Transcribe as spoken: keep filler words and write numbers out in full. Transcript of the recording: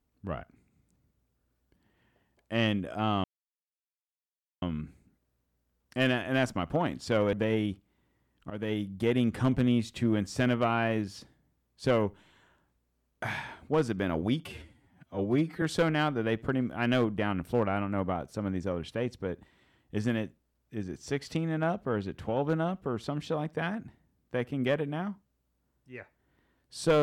Right. And um, um, and and that's my point. So are they are they getting companies to incentivize? So what's it been, a week, a week or so now that they pretty? I know down in Florida, I don't know about some of these other states, but isn't it? Is it sixteen and up, or is it twelve and up, or some shit like that? That can get it now. Yeah. So